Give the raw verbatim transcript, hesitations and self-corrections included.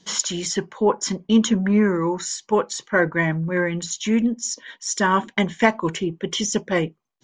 The University supports an intramural sports program wherein students, staff and faculty participate.